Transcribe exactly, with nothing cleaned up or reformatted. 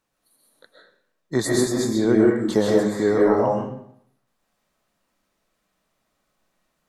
Is this the year you came here alone?